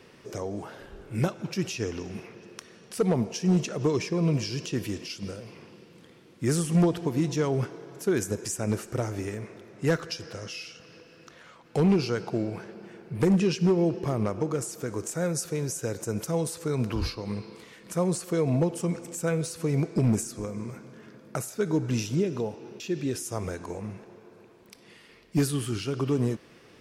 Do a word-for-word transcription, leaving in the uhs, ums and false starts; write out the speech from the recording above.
Pytał: Nauczycielu, co mam czynić, aby osiągnąć życie wieczne? Jezus mu odpowiedział: co jest napisane w prawie? Jak czytasz? On rzekł: będziesz miłował Pana, Boga swego, całym swoim sercem, całą swoją duszą, całą swoją mocą i całym swoim umysłem, a swego bliźniego siebie samego. Jezus rzekł do niego: